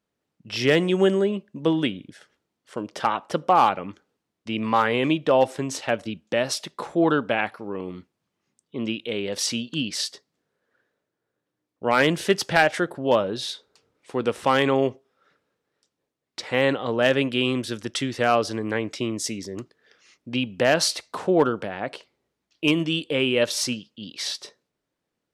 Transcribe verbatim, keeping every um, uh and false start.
genuinely believe, from top to bottom, the Miami Dolphins have the best quarterback room in the A F C East. Ryan Fitzpatrick was, for the final ten, eleven games of the two thousand nineteen season, the best quarterback in the A F C East.